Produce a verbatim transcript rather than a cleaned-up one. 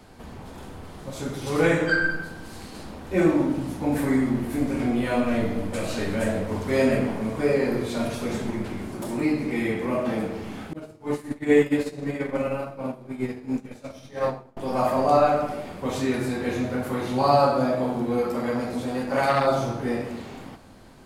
senhor Tesoureiro, eu, como foi o fim da reunião, nem pensei bem, por pé, nem por não pé, deixando questões de política e pronto, mas depois fiquei assim meio abananado quando vi a comunicação social toda a falar, você a dizer que a gente foi isolada, com pagamentos em atraso, que